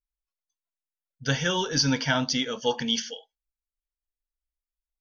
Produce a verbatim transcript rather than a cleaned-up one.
The hill is in the county of Vulkaneifel.